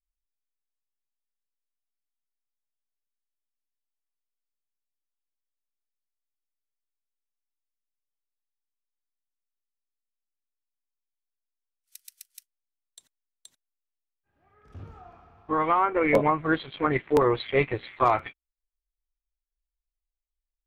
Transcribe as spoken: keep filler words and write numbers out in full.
Rolando, your one versus twenty-four was fake as fuck.